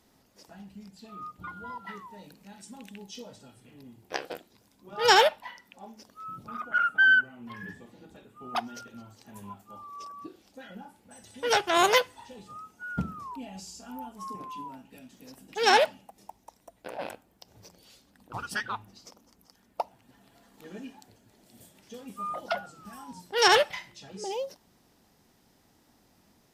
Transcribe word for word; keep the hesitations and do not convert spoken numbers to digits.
Thank you too. What do you think? That's multiple choice, don't forget. Mm. Well, Hello. I'm, I'm quite a fan of round numbers, so I think I'll take the four and make it a nice ten in that box. Fair enough. That's good. Hello. Jason. Yes, I rather thought you weren't going to go for the Hello. One second. You ready? Johnny for four thousand pounds. Hello. Chase. Money.